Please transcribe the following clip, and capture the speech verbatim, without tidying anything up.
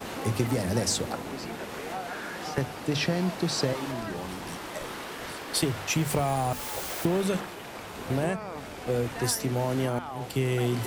e che viene adesso acquisita per settecentosei milioni di euro. Sì, cifra cosa, me eh, testimonia anche il